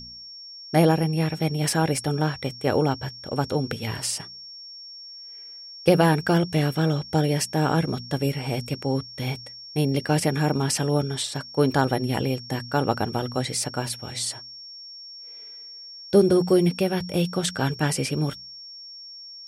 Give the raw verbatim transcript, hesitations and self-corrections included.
Meelarenjärven ja Saariston lahdet ja ulapat ovat umpijäässä. Kevään kalpea valo paljastaa armotta virheet ja puutteet niin likaisen harmaassa luonnossa kuin talven jäljiltä kalvakan valkoisissa kasvoissa. Tuntuu kuin kevät ei koskaan pääsisi murtamaan.